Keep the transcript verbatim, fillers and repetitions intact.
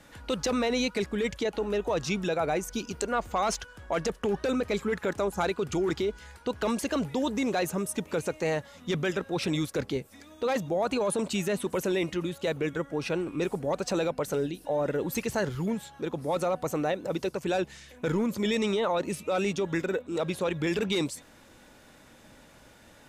तो जब मैंने ये कैलकुलेट किया तो मेरे को अजीब लगा गाइस कि इतना फास्ट, और जब टोटल मैं कैलकुलेट करता हूँ सारे को जोड़ के तो कम से कम दो दिन गाइस हम स्किप कर सकते हैं ये बिल्डर पोशन यूज़ करके। तो गाइस बहुत ही ऑसम चीज़ है, सुपरसेल ने इंट्रोड्यूस किया है बिल्डर पोशन, मेरे को बहुत अच्छा लगा पर्सनली। और उसी के साथ रून्स मेरे को बहुत ज़्यादा पसंद आए। अभी तक तो फिलहाल रून्स मिले नहीं है, और इस वाली जो बिल्डर अभी सॉरी बिल्डर गेम्स